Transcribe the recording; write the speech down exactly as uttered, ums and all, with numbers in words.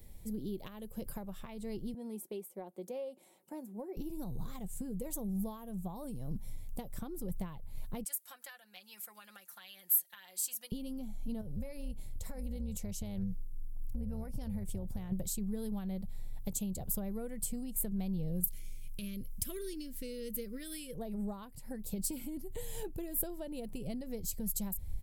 We eat adequate carbohydrate, evenly spaced throughout the day. Friends, we're eating a lot of food. There's a lot of volume that comes with that. I just pumped out a menu for one of my clients. Uh, she's been eating, you know, very targeted nutrition. We've been working on her fuel plan, but she really wanted a change up. So I wrote her two weeks of menus and totally new foods. It really like rocked her kitchen. But it was so funny. At the end of it, she goes, Jess,